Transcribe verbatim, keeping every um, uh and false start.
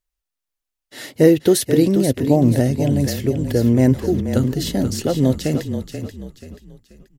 Jag är ute och springer på gångvägen längs floden med en hotande känsla av något jag inte...